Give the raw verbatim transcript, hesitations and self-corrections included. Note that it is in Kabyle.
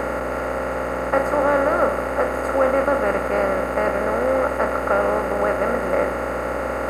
Ad-tuɣaleḍ ad tettwaliḍ aberkan rnu ad teqqareḍ wa d amellal.